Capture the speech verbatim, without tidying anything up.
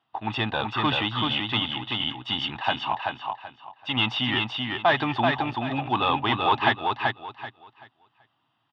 空间的科学意义这一主题进行探讨。今年七月，拜登总统公布了微博泰国泰国泰国泰国。